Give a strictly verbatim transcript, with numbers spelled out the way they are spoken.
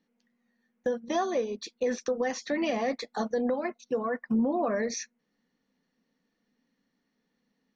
The village is the western edge of the North York Moors.